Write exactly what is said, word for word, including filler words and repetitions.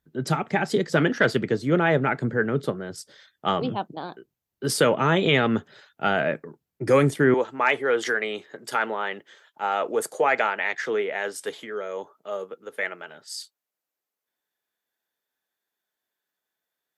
the top, Cassia? Because I'm interested because you and I have not compared notes on this. Um, we have not. So I am uh, going through my hero's journey timeline uh, with Qui-Gon actually as the hero of the Phantom Menace.